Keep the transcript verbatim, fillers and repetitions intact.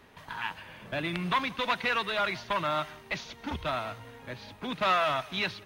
El indómito vaquero de Arizona esputa, esputa y esputa.